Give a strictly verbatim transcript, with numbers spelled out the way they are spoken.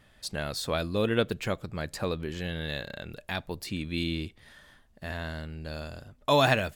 now. So I loaded up the truck with my television and the Apple T V, and uh, oh, I had a